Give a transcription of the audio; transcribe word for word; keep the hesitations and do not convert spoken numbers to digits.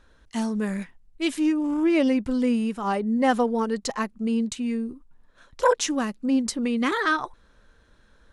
Elmer, if you really believe I never wanted to act mean to you, don't you act mean to me now.